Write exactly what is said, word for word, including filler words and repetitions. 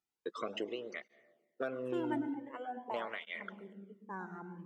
The Conjuring อ่ะมันคือมันเป็นอารมณ์แนวไหนอ่ะทำดีตาม